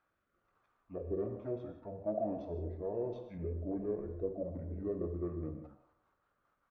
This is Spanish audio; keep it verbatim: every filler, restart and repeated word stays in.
Las branquias están poco desarrolladas y la cola está comprimida lateralmente.